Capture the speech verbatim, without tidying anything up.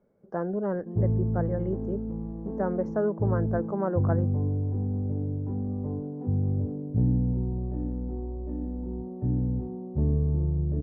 Tant durant l'Epipaleolític i també està documentat com a localitat.